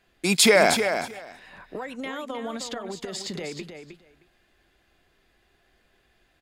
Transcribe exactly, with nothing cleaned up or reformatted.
E-Chat. Right now, they'll want to start with this today.